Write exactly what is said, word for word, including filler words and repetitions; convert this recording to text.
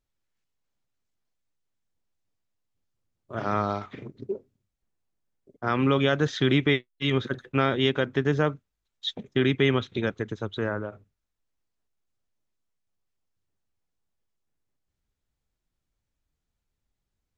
हाँ, हम लोग याद है सीढ़ी पे ही मतलब कितना ये करते थे सब, सीढ़ी पे ही मस्ती करते थे सबसे ज्यादा।